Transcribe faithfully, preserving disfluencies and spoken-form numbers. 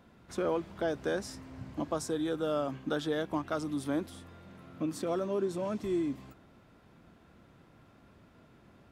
Isso é Eólico Caetés, uma parceria da, da G E com a Casa dos Ventos. Quando você olha no horizonte